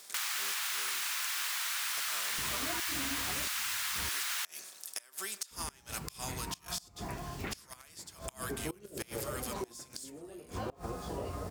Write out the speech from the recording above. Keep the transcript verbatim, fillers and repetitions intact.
Every time an apologist tries to argue in favor of a missing